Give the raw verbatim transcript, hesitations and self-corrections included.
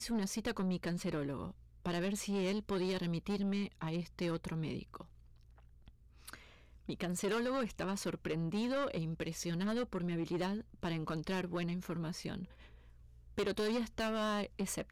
Hice una cita con mi cancerólogo para ver si él podía remitirme a este otro médico. Mi cancerólogo estaba sorprendido e impresionado por mi habilidad para encontrar buena información, pero todavía estaba escéptico.